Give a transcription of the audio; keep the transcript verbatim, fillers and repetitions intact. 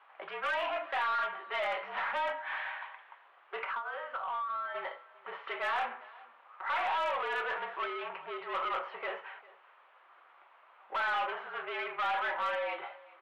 Additionally, I found that the colours on the sticker probably are a little bit misleading compared to what the lipstick is. Wow, this is a very vibrant red.